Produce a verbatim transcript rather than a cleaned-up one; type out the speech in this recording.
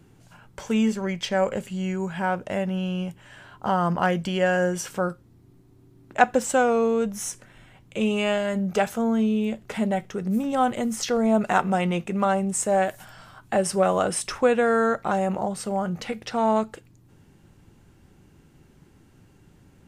Please reach out if you have any um, ideas for episodes, and definitely connect with me on Instagram at My Naked Mindset, as well as Twitter. I am also on TikTok.